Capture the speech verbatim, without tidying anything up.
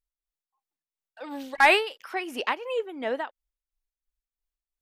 Right? Crazy. I didn't even know that